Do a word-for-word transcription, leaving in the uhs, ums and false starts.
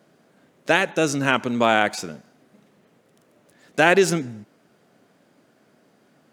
That doesn't happen by accident. That isn't